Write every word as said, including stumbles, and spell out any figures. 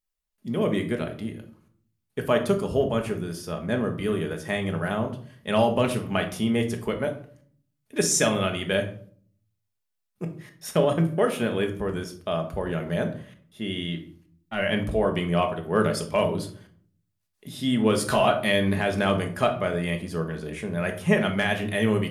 You know what'd be a good idea? If I took a whole bunch of this, uh, memorabilia that's hanging around and all a bunch of my teammates' equipment, and just sell it on eBay. So, unfortunately for this, uh, poor young man, he uh, and poor being the operative word, I suppose, he was caught and has now been cut by the Yankees organization, and I can't imagine anyone would be